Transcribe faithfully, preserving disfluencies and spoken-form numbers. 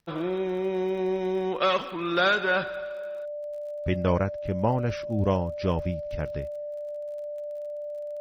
اخلده پندارد که مالش او را جاوید کرده.